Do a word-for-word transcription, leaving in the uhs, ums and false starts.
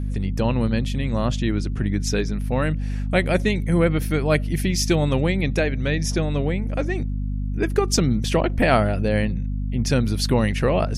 Anthony Don we're mentioning, last year was a pretty good season for him. Like, I think whoever, like, if he's still on the wing and David Mead's still on the wing, I think they've got some strike power out there in, in terms of scoring tries.